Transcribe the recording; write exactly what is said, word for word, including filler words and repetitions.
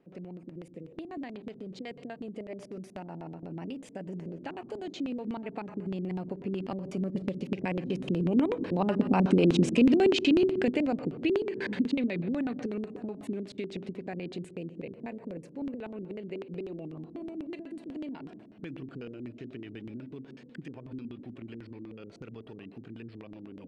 multe despre tine, dar încet, încet interesul s-a mărit, s-a dezvoltat și o mare parte din copii au obținut certificare C S K unu, o altă parte C S K doi și câteva copii, cei mai buni, au obținut, au obținut și certificare C S K trei, care corespund la un nivel de B unu. Pentru că începe evenimentul câteva gânduri cu prilejul sărbătorii, cu prilejul anului nou.